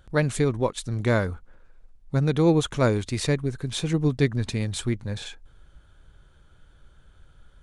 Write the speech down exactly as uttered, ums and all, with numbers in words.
Renfield watched them go. When the door was closed, he said with considerable dignity and sweetness,